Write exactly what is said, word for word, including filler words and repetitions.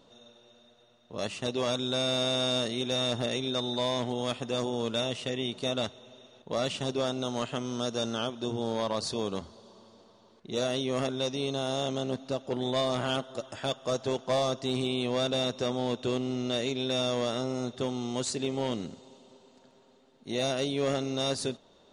وأشهد أن لا إله إلا الله وحده لا شريك له وأشهد أن محمدًا عبده ورسوله. يا أيها الذين آمنوا اتقوا الله حق تقاته ولا تموتن إلا وأنتم مسلمون. يا أيها الناس